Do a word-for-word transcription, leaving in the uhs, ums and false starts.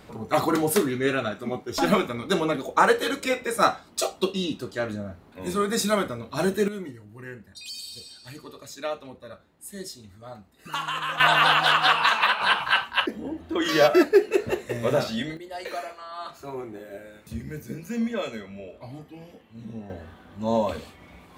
と思って、あ、これもうすぐ夢占いと思って調べたの。でもなんかこう荒れてる系ってさ、ちょっといい時あるじゃない。うん、でそれで調べたの、荒れてる海に溺れるみたいな。ああいうことかしらと思ったら、精神不安定。ほんと嫌。私夢見ないからな。そうね。夢全然見ないのよもう。あ、ほんと？うん。ない。